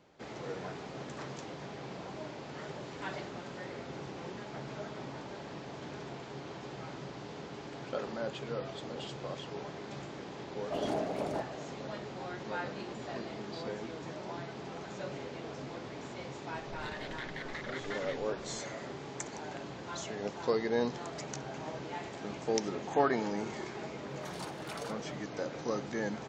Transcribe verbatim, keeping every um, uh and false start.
Try to match it up as much as possible, of course. two one four, five eight seven, four zero zero one. Associated was four three six, five five nine nine. Let's see how that works. So you're going to plug it in and fold it accordingly once you get that plugged in.